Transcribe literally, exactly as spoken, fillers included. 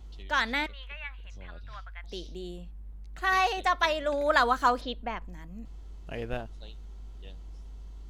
ก่อนหน้านี้ก็ยังเห็นทำตัวปกติดีใครจะไปรู้ล่ะว่าเขาคิดแบบนั้นไอ้ล่ะ